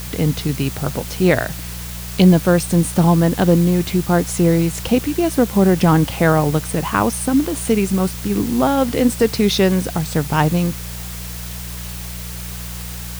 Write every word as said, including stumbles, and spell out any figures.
into the purple tier. In the first installment of a new two-part series, K P B S reporter John Carroll looks at how some of the city's most beloved institutions are surviving